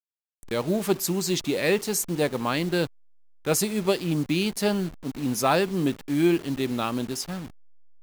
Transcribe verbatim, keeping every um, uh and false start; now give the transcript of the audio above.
Er rufe zu sich die Ältesten der Gemeinde, dass sie über ihn beten und ihn salben mit Öl in dem Namen des Herrn.